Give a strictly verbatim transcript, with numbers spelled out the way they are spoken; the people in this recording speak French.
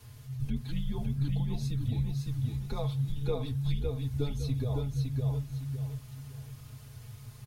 De Grillon le connaissait bien, car il avait pris dans ses gardes.